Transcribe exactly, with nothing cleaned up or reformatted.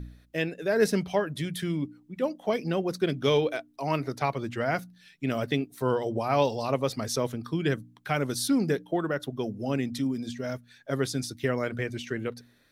And that is in part due to we don't quite know what's going to go on at the top of the draft. You know, I think for a while, a lot of us, myself included, have kind of assumed that quarterbacks will go one and two in this draft ever since the Carolina Panthers traded up to